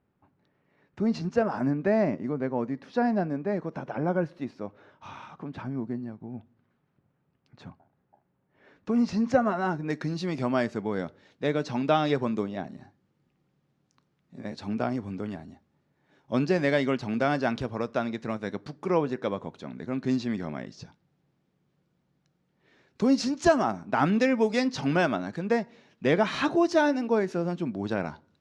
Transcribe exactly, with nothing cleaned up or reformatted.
돈이 진짜 많은데 이거 내가 어디 투자해놨는데 그거 다 날아갈 수도 있어. 아, 그럼 잠이 오겠냐고. 그렇죠? 돈이 진짜 많아. 근데 근심이 겸하여서 뭐예요? 내가 정당하게 번 돈이 아니야. 내가 정당하게 번 돈이 아니야. 언제 내가 이걸 정당하지 않게 벌었다는 게 드러나서 내가 부끄러워질까 봐 걱정돼. 그럼 근심이 겸하여있죠. 돈이 진짜 많아. 남들 보기엔 정말 많아. 근데 내가 하고자 하는 거에 있어서는 좀 모자라.